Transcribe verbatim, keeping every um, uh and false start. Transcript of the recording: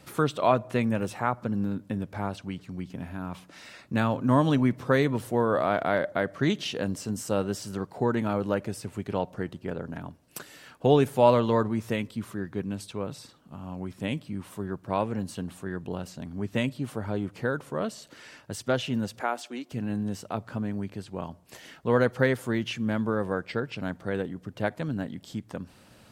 First odd thing that has happened in the, in the past week and week and a half. Now, normally we pray before I, I, I preach, and since uh, this is the recording, I would like us if we could all pray together now. Holy Father, Lord, we thank you for your goodness to us. Uh, we thank you for your providence and for your blessing. We thank you for how you've cared for us, especially in this past week and in this upcoming week as well. Lord, I pray for each member of our church, and I pray that you protect them and that you keep them.